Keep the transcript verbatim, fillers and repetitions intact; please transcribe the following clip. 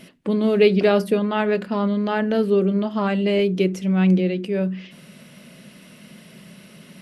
Bunu regülasyonlar ve kanunlarla zorunlu hale getirmen gerekiyor.